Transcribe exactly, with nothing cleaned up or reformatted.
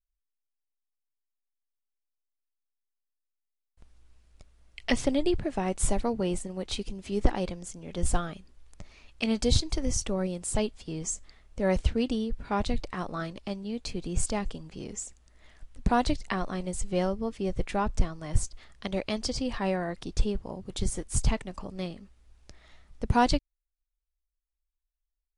Affinity provides several ways in which you can view the items in your design. In addition to the story and site views, there are three D, project outline, and new two D stacking views. The project outline is available via the drop-down list under Entity Hierarchy Table, which is its technical name. The project